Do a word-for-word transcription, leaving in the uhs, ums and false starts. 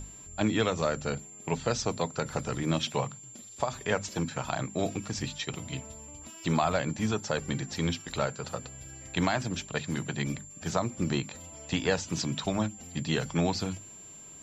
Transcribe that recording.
An ihrer Seite Professor Doktor Katharina Stork, Fachärztin für H N O und Gesichtschirurgie, die Maler in dieser Zeit medizinisch begleitet hat. Gemeinsam sprechen wir über den gesamten Weg, die ersten Symptome, die Diagnose,